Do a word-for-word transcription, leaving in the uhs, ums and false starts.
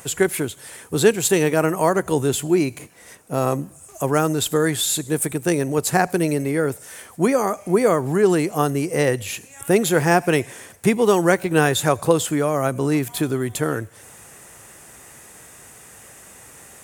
The scriptures. It was interesting. I got an article this week um, around this very significant thing and what's happening in the earth. We are we are really on the edge. Things are happening. People don't recognize how close we are, I believe, to the return.